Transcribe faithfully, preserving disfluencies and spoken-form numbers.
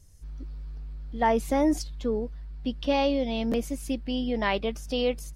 Licensed to Picayune, Mississippi, United States.